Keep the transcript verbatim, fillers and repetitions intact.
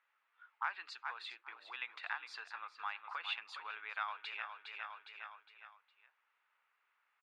I didn't suppose you'd be willing to answer some of my questions while we're out here.